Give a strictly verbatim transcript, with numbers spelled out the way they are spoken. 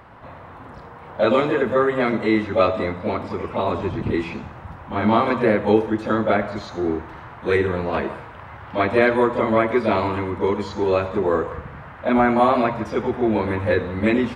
I learned at a very young age about the importance of a college education. My mom and dad both returned back to school later in life. My dad worked on Rikers Island and would go to school after work, and my mom, like the typical woman, had many